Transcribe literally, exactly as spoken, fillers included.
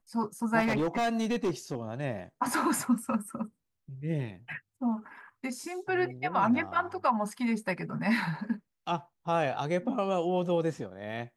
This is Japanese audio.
そ、素なんか旅材が来て。館に出てきそうなね。あ、そうそうそうそう。ねえ。そう。で、シンプすルに、でもごい揚げパンとな。かも好きでしたけどね。あ、はい。揚げパンは王道ですよね。